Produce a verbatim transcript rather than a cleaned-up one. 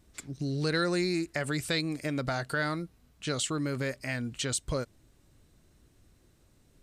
literally everything in the background, just remove it and just put